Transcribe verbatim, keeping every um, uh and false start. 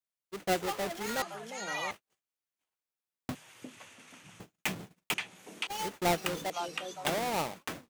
Kita-kita Cina Kita-kita Cina